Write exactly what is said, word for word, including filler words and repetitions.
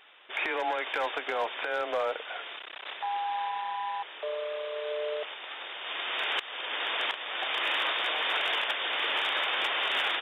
Kilo Mike Delta Golf, stand by.